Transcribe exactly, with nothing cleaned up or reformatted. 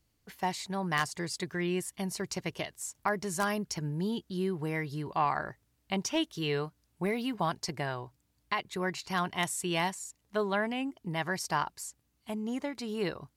Professional master's degrees and certificates are designed to meet you where you are and take you where you want to go. At Georgetown S C S, the learning never stops, and neither do you.